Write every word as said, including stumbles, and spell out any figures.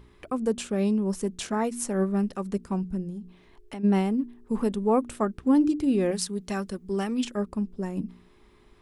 of the train was a tried servant of the company, a man who had worked for twenty-two years without a blemish or complaint.